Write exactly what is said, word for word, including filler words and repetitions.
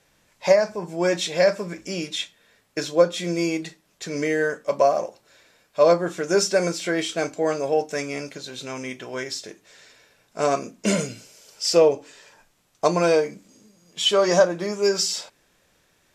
half of which, half of each, is what you need to mirror a bottle. However, for this demonstration, I'm pouring the whole thing in because there's no need to waste it. Um, so, I'm going to show you how to do this.